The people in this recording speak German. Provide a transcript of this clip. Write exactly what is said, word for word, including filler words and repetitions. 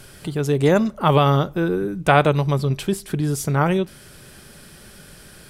Gehe ich ja sehr gern, aber äh, da dann nochmal so ein Twist für dieses Szenario